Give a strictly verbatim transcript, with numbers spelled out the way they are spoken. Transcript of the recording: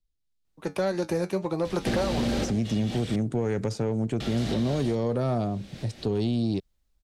¿Qué tal? Ya tenía tiempo que no platicábamos. Sí, tiempo, tiempo, había pasado mucho tiempo, ¿no? Yo ahora estoy